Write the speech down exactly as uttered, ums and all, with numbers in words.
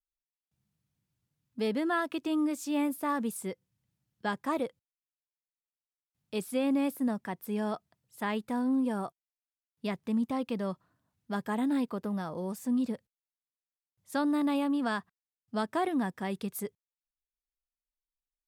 ウェブマーケティング支援サービスわかる。 エスエヌエス の活用、サイト運用やってみたいけどわからないことが多すぎる。そんな悩みはわかるが解決。